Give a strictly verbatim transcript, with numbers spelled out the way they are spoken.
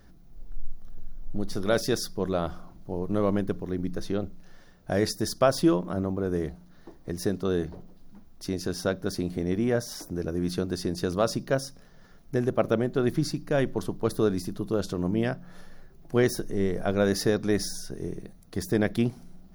Muchas gracias por la, por, nuevamente por la invitación a este espacio, a nombre de el Centro de Ciencias Exactas e Ingenierías, de la División de Ciencias Básicas, del Departamento de Física y por supuesto del Instituto de Astronomía, pues eh, agradecerles eh, que estén aquí